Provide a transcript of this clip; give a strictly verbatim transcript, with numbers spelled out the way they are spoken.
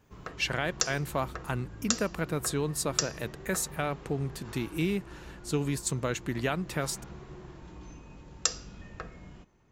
Schreibt einfach an interpretationssache at s r punkt d e, so wie es zum Beispiel Jan Terst